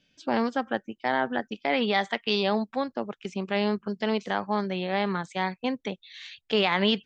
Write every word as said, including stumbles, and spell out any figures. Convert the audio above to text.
Nos ponemos a platicar, a platicar y ya hasta que llega un punto, porque siempre hay un punto en mi trabajo donde llega demasiada gente que ya ni